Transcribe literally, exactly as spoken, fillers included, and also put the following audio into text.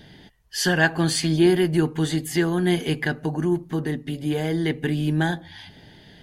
Sarà consigliere di opposizione e capogruppo del P D L prima